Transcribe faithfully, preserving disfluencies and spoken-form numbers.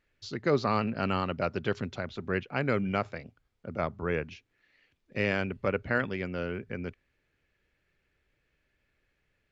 So it goes on and on about the different types of bridge. I know nothing about bridge, and but apparently in the in the